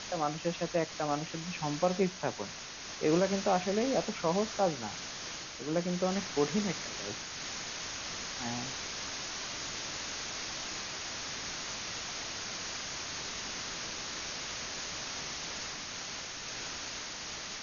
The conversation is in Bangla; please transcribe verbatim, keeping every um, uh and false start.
একটা মানুষের সাথে একটা মানুষের যে সম্পর্ক স্থাপন, এগুলা কিন্তু আসলে এত সহজ কাজ না। এগুলা কিন্তু অনেক কঠিন একটা কাজ। হ্যাঁ,